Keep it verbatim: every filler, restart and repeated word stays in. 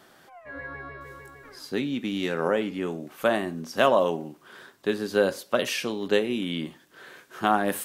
C B Radio fans, hello! This is a special day. I've